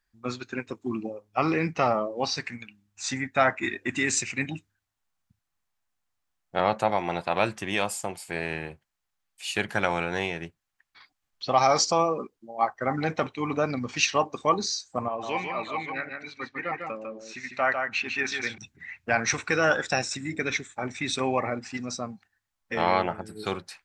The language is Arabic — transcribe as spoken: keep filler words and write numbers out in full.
بمناسبة اللي انت بتقوله ده، هل انت واثق ان السي في بتاعك اي تي اس فريندلي؟ اه طبعا، ما انا اتقابلت بيه اصلا في في الشركة الاولانية دي. بصراحة يا اسطى، مع الكلام اللي انت بتقوله ده ان مفيش رد خالص، فانا اظن اظن يعني بنسبة كبيرة انت السي في بتاعك مش اي تي اس فريندلي. يعني شوف كده، افتح السي في كده، شوف هل في صور، هل في مثلا اه انا حاطط آه، صورتي.